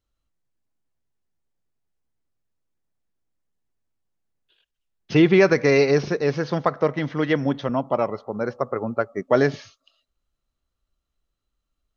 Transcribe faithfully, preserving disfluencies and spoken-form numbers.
Sí, fíjate que ese, ese es un factor que influye mucho, ¿no? Para responder esta pregunta, que cuál es